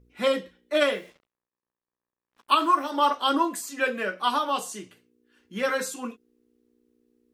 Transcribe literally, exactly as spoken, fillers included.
հետ է, անոր համար անոնք սիրելներ, ահավասիկ, երեսուն